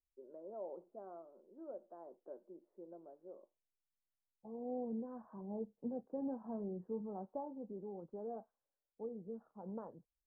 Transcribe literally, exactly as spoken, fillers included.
没有像热带的地区那么热。哦，那还那真的很舒服了。三十几度，我觉得我已经很满